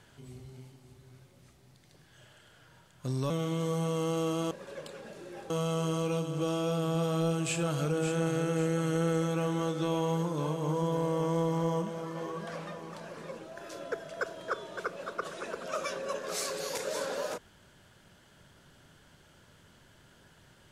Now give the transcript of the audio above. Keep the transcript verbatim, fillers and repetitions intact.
الله رب شهر رمضان